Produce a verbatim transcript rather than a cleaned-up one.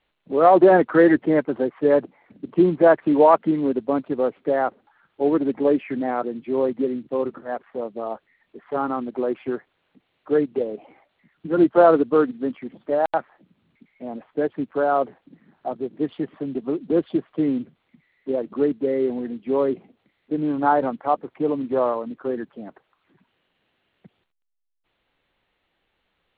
We're all down at Crater Camp, as I said. The team's actually walking with a bunch of our staff over to the glacier now to enjoy getting photographs of uh, the sun on the glacier. Great day. I'm really proud of the Bird Adventure staff, and especially proud of the Vicious and the Vicious team. We had a great day, and we're going to enjoy spending the night on top of Kilimanjaro in the Crater Camp.